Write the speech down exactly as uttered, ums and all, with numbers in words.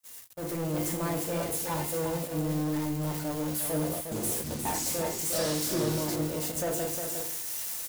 We're bringing it to market, starting, and then um, like I want to follow up with that to it to sort of see more innovation. So it's like, so it's like